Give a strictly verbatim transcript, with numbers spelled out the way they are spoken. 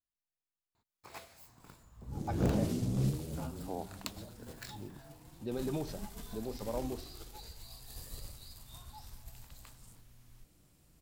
هو لموسى لموسى مروان موسى